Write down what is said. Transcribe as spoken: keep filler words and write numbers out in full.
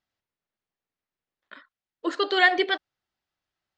उसको तुरंत ही पता